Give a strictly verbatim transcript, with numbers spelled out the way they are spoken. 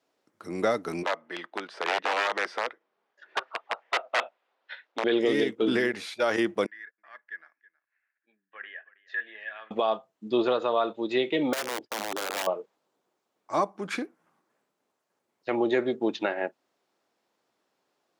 गंगा, गंगा बिल्कुल सही जवाब है सर। बिल्कुल, एक बिल्कुल। प्लेट शाही पनीर आपके नाम। बढ़िया, चलिए अब आप दूसरा सवाल पूछिए कि मैं पूछता हूँ दूसरा सवाल। आप पूछिए। अच्छा, मुझे भी पूछना है।